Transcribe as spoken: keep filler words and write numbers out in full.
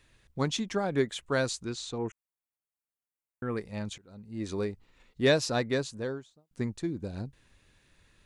When she tried to express this social, Shirley answered uneasily, "Yes, I guess there's something to that."